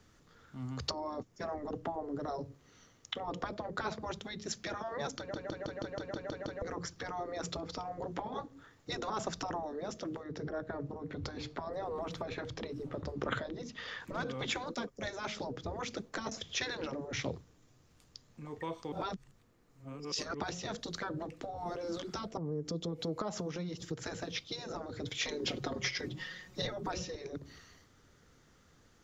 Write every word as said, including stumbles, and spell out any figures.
mm-hmm. кто в первом групповом играл. Вот, поэтому Кас может выйти с первого места, у него, у него, у него, у него, у него, у него игрок с первого места во втором групповом, и два со второго места будет игрока в группе, то есть вполне он может вообще в третий потом проходить. Но ну, это да. почему так произошло? Потому что Кас в челленджер вышел. Ну, походу. А посев тут как бы по результатам, и тут, тут у Каса уже есть ФЦС очки за выход в челленджер там чуть-чуть, и его посеяли.